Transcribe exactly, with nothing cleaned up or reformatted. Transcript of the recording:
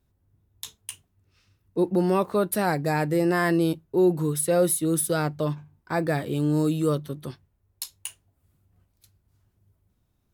Okpomọkụ taa ga-adị naanị ogo Celsius atọ, a ga-enwe oyi ụtụtụ.